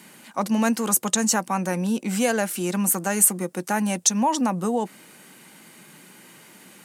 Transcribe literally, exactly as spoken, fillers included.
Od momentu rozpoczęcia pandemii wiele firm zadaje sobie pytanie, czy można było